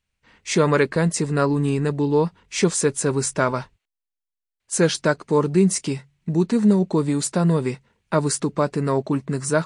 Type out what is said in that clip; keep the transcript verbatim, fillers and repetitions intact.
Що американців на Луні не було, що все це вистава. Це ж так по-ординськи – бути в науковій установі, а виступати на окультних заходах